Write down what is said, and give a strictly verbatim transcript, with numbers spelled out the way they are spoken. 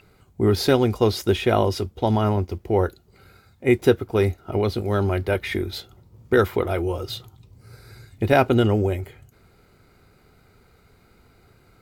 We were sailing close to the shallows of Plum Island to port. Atypically, I wasn't wearing my deck shoes. Barefoot I was. It happened in a wink.